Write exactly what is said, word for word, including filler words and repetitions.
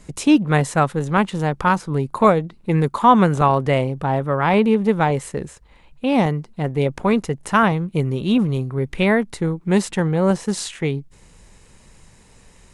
fatigued myself as much as I possibly could in the commons all day by a variety of devices, and, at the appointed time in the evening, repaired to Mister Millis's street.